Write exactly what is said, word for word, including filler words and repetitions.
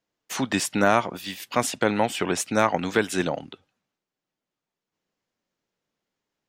Les fous des Snarrs vivent principalement sur les Snarrs en Nouvelle-Zélande.